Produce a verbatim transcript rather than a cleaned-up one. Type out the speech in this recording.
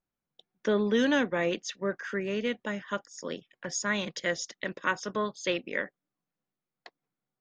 The Lunarites were created by Huxley, a scientist and possible savior.